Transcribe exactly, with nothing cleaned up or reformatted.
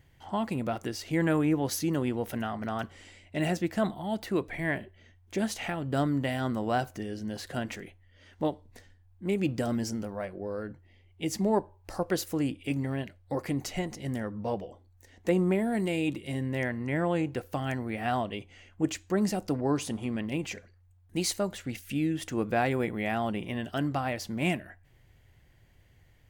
talking about this hear no evil, see no evil phenomenon, and it has become all too apparent just how dumbed down the left is in this country. Well, maybe dumb isn't the right word. It's more purposefully ignorant or content in their bubble. They marinate in their narrowly defined reality, which brings out the worst in human nature. These folks refuse to evaluate reality in an unbiased manner.